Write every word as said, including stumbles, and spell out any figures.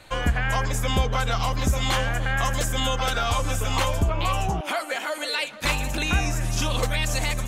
Off me some more, brother, off me some more. Off me some more, brother, off me some more. Hurry, hurry like Peyton, please. You're harassing, hack